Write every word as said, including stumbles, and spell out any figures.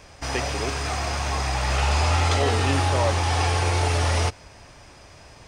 Ridiculous. Oh, inside.